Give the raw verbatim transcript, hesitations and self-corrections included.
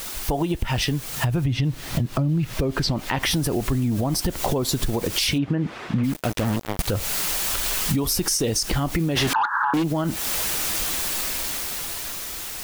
Follow your passion, have a vision, and only focus on actions that will bring you one step closer to what achievement you are going after. Your success can't be measured by anyone